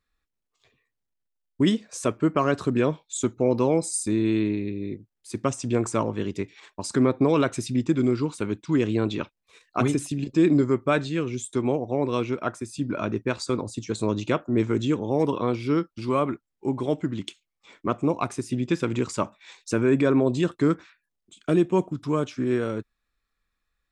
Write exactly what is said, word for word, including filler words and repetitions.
Oui, ça peut paraître bien. Cependant, c'est c'est pas si bien que ça en vérité. Parce que maintenant, l'accessibilité de nos jours, ça veut tout et rien dire. Oui, Accessibilité ne veut pas dire justement rendre un jeu accessible à des personnes en situation de handicap, mais veut dire rendre un jeu jouable au grand public. Maintenant, accessibilité, ça veut dire ça. Ça veut également dire que à l'époque où toi, tu es, euh,